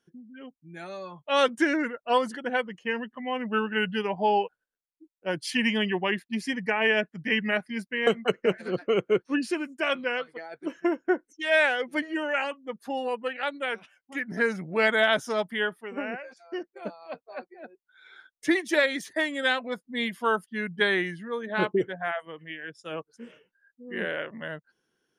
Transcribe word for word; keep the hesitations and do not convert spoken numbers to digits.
No. Oh, dude, I was gonna have the camera come on, and we were gonna do the whole uh, cheating on your wife. You see the guy at the Dave Matthews Band? We should have done that. Oh, yeah, but you were out in the pool. I'm like, I'm not getting his wet ass up here for that. No, no, it's all good. T J's hanging out with me for a few days. Really happy to have him here. So, yeah, man.